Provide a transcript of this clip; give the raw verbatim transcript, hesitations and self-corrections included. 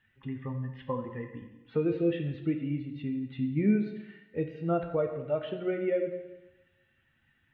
from its public I P. So this solution is pretty easy to, to use. It's not quite production ready, I would